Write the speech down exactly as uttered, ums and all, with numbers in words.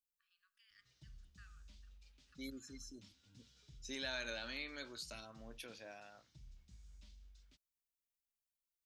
Sí, sí, sí. Sí, la verdad a mí me gustaba mucho, o sea,